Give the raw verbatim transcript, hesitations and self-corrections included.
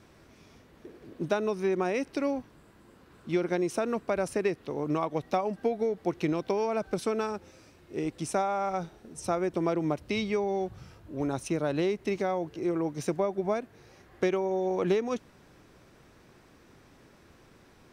darnos de maestros y organizarnos para hacer esto. Nos ha costado un poco porque no todas las personas eh, quizás saben tomar un martillo, una sierra eléctrica o, que, o lo que se pueda ocupar, pero le hemos